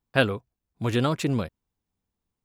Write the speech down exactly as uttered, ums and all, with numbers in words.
Hello, म्हजें नांव चिन्मय.